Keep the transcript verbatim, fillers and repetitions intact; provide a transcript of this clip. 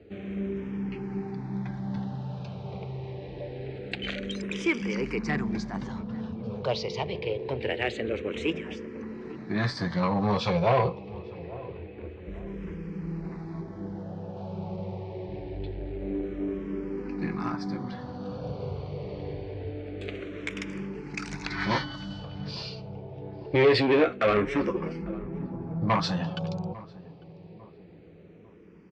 Siempre hay que echar un vistazo. Nunca se sabe qué encontrarás en los bolsillos. Y este, que algo me los ha quedado. No tiene nada este hombre. ¿No? Nivel de seguridad avanzado. Vamos allá.